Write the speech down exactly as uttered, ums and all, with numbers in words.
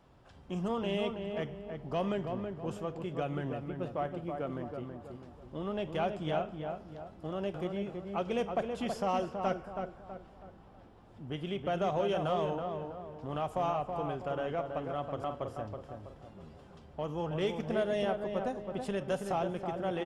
इन्होंने गवर्नमेंट उस वक्त की गवर्नमेंट ने पीपल्स पार्टी की गवर्नमेंट थी, उन्होंने क्या किया, उन्होंने कहा अगले पच्चीस साल तक बिजली पैदा हो या ना हो मुनाफा आपको मिलता रहेगा पंद्रह परसेंट। और वो ले कितना रहे हैं आपको पता है? पिछले दस साल में कितना ले